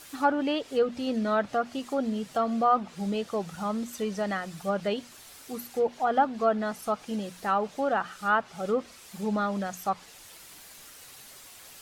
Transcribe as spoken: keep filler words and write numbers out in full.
उनीहरूले एउटी नर्तकीको नितम्ब घुमेको भ्रम सृजना गर्दै उसको अलग गर्न सकिने टाउको र हातहरू घुमाउन सक्